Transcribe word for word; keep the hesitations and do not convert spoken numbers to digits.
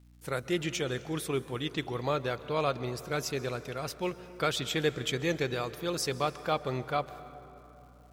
strategice ale cursului politic urmat de actuala administrație de la Tiraspol, ca și cele precedente de altfel, se bat cap în cap